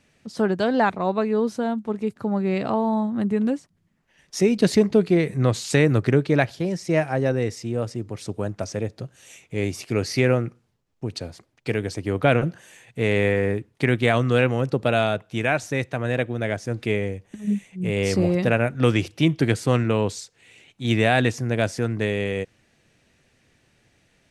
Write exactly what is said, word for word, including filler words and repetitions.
Sobre todo en la ropa que usan, porque es como que, oh, ¿me entiendes? Sí, yo siento que, no sé, no creo que la agencia haya decidido así por su cuenta hacer esto. Eh, y si que lo hicieron, puchas, creo que se equivocaron. Eh, creo que aún no era el momento para tirarse de esta manera con una canción que Mm. eh, Sí. mostrara lo distinto que son los ideales en una canción de